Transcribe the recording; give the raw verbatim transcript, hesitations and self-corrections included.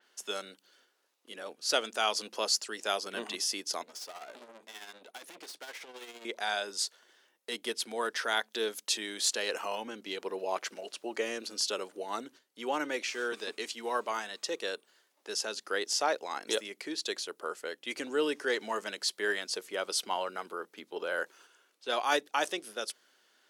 than, you know, seven thousand plus three thousand empty mm-hmm. seats on the side. And I think especially as it gets more attractive to stay at home and be able to watch multiple games instead of one, you want to make sure that if you are buying a ticket, this has great sight lines. Yep. The acoustics are perfect. You can really create more of an experience if you have a smaller number of people there. So I, I think that that's